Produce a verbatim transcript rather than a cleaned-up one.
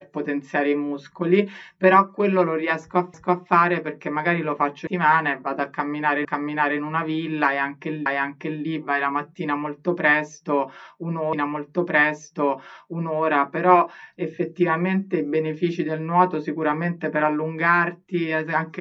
potenziare i muscoli, però quello lo riesco a, a fare perché magari lo faccio settimana e vado a camminare, camminare in una villa e anche lì, e anche lì vai la mattina molto presto, un'ora molto presto, un'ora, però effettivamente i benefici del nuoto sicuramente per allungarti, anche